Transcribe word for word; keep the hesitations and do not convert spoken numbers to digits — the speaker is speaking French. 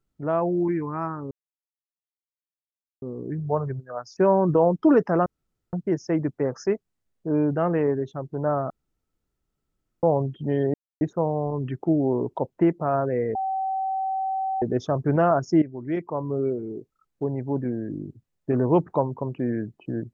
là où il y aura euh, une bonne rémunération. Donc, tous les talents qui essayent de percer euh, dans les, les championnats, bon, du- ils sont du coup euh, cooptés par les, les championnats assez évolués comme euh, au niveau de, de l'Europe, comme, comme tu, tu,